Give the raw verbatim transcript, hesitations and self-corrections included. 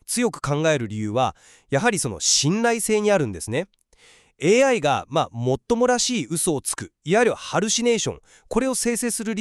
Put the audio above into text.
強く考える理由はやはりその信頼性にあるんですね。エーアイ がまあもっともらしい嘘をつく、いわゆるハルシネーション、これを生成する